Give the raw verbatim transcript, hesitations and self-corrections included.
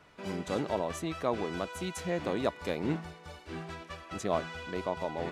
唔准俄羅斯救援物資車隊入境。此外，美國國務